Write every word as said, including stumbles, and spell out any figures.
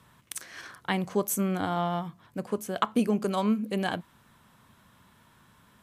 einen kurzen, äh, eine kurze Abbiegung genommen in eine